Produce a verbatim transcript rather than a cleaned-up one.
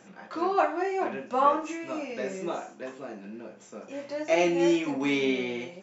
God, where are your boundaries? That's not, that's not, that's not in the notes. So anyway.